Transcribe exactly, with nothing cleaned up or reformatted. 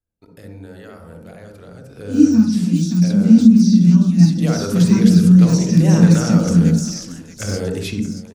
En uh, ja, wij uiteraard. Uh, uh, ja, dat was de eerste vertoning. Ja. En daarna, uh, uh, ik zie